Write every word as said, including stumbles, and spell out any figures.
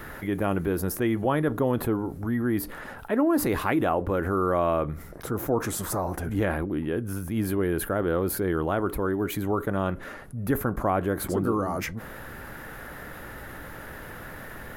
get down to business. They wind up going to Riri's, I don't want to say hideout, but her... Uh, it's her fortress of solitude. Yeah, it's the easy way to describe it. I would say her laboratory, where she's working on different projects. It's a garage.